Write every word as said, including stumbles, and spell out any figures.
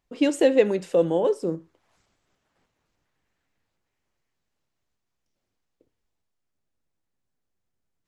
O Rio você vê muito famoso?